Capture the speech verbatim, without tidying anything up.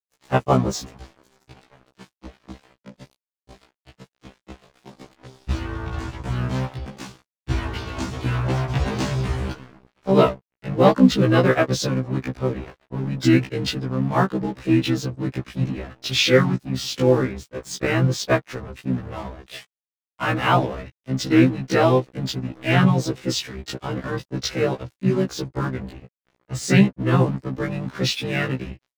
Have fun listening. Hello, and welcome to another episode of Wikipedia, where we dig into the remarkable pages of Wikipedia to share with you stories that span the spectrum of human knowledge. I'm Alloy, and today we delve into the annals of history to unearth the tale of Felix of Burgundy, a saint known for bringing Christianity